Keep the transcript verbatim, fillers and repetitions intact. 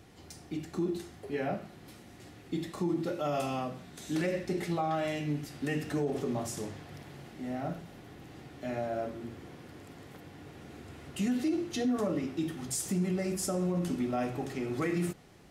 It could, yeah. It could uh, let the client let go of the muscle, yeah. Um, do you think generally it would stimulate someone to be like, okay, ready?